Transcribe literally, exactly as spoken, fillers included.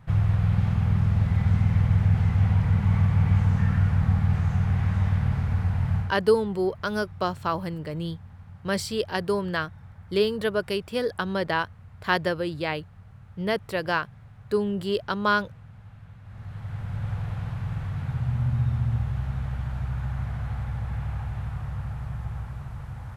ꯑꯗꯣꯝꯕꯨ ꯑꯉꯛꯄ ꯐꯥꯎꯍꯟꯒꯅꯤ, ꯃꯁꯤ ꯑꯗꯣꯝꯅ ꯂꯦꯡꯗ꯭ꯔꯕ ꯀꯩꯊꯦꯜ ꯑꯃꯗ ꯊꯥꯗꯕ ꯌꯥꯏ ꯅꯠꯇ꯭ꯔꯒ ꯇꯨꯡꯒꯤ ꯑꯃꯥꯡ